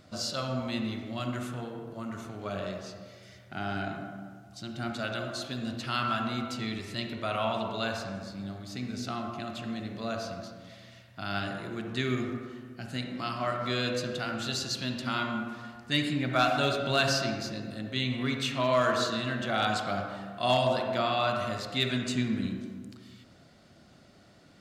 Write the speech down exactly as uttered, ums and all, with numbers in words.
So many wonderful, wonderful ways. Uh, sometimes I don't spend the time I need to to think about all the blessings. You know, we sing the song, "Count Your Many Blessings." Uh, it would do, I think, my heart good sometimes just to spend time thinking about those blessings and, and being recharged and energized by all that God has given to me.